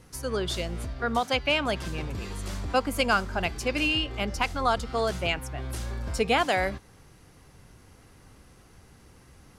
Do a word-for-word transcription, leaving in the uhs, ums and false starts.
solutions for multifamily communities, focusing on connectivity and technological advancements. Together,